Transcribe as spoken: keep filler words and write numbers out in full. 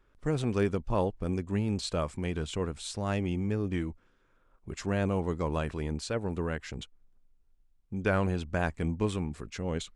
Presently the pulp and the green stuff made a sort of slimy mildew, which ran over Golightly in several directions, down his back and bosom for choice.